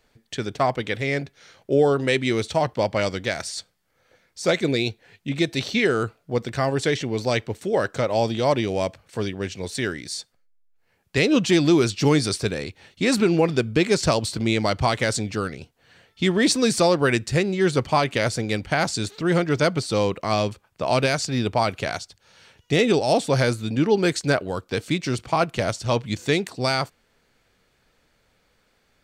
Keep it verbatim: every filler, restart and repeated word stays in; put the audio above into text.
to the topic at hand, or maybe it was talked about by other guests. Secondly, you get to hear what the conversation was like before I cut all the audio up for the original series. Daniel J. Lewis joins us today. He has been one of the biggest helps to me in my podcasting journey. He recently celebrated ten years of podcasting and passed his three hundredth episode of The Audacity to Podcast. Daniel also has the Noodle Mix Network that features podcasts to help you think, laugh,